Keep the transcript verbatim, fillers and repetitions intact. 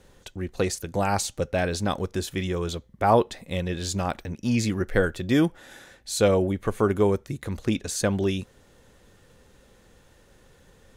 replace the glass, but that is not what this video is about, and it is not an easy repair to do. So we prefer to go with the complete assembly.